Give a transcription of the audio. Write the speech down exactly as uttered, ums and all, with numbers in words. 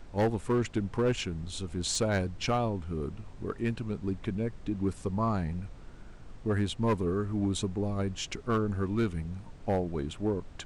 All the first impressions of his sad childhood were intimately connected with the mine, where his mother, who was obliged to earn her living, always worked.